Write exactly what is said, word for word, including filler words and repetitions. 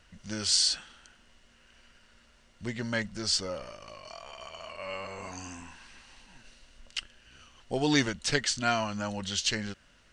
this. We can make this. Uh, uh, well, we'll leave it ticks now, and then we'll just change it.